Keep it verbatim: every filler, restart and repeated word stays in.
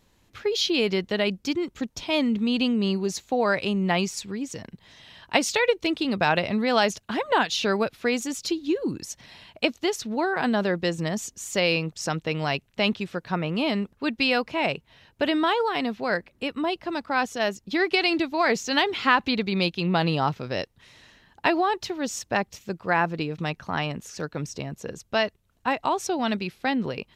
appreciated that I didn't pretend meeting me was for a nice reason. I started thinking about it and realized I'm not sure what phrases to use. If this were another business, saying something like, "Thank you for coming in," would be okay. But in my line of work, it might come across as, "You're getting divorced and I'm happy to be making money off of it." I want to respect the gravity of my clients' circumstances, but I also want to be friendly.